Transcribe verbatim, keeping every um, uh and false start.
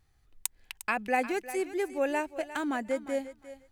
Abladzoti blibo la ƒe amadede